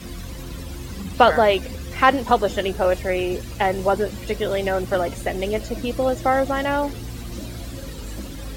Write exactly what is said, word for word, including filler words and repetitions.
but, like, hadn't published any poetry and wasn't particularly known for, like, sending it to people, as far as I know.